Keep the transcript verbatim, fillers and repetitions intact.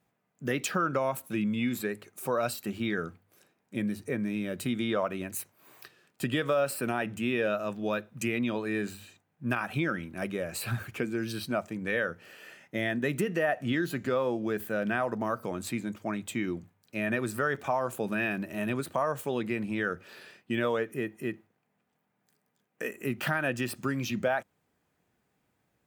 they turned off the music for us to hear in the, in the uh, T V audience to give us an idea of what Daniel is not hearing, I guess, because there's just nothing there. And they did that years ago with uh, Niall DeMarco in season twenty-two, and it was very powerful then, and it was powerful again here. You know, it it it it, it kind of just brings you back